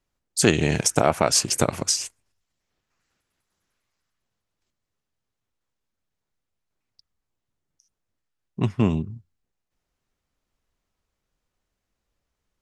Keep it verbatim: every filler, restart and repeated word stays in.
Sí, estaba fácil, estaba fácil. Ujú.